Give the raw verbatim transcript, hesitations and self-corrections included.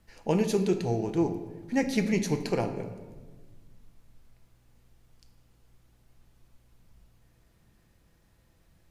어느 정도 더워도 그냥 기분이 좋더라고요.